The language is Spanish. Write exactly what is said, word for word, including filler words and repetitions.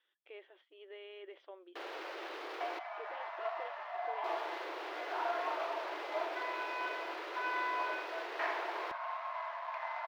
que es así de, de zombies. Creo que las películas así coreanas.